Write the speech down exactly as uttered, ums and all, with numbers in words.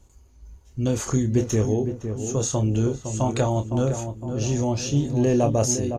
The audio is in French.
neuf rue Bettéraud, soixante-deux, cent quarante-neuf, Givenchy-lès-la-Bassée